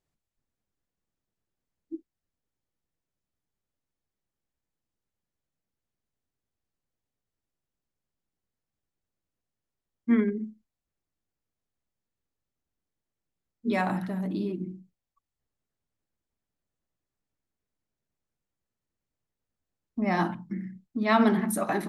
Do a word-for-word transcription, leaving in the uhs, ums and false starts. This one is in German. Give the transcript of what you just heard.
Hm. Ja, da eh. Ja. Ja, man hat es auch einfach